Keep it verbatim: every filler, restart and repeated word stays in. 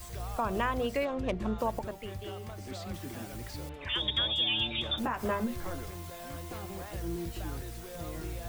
ก่อนหน้านี้ก็ยังเห็นทำตัวปกติดีแบบนั้น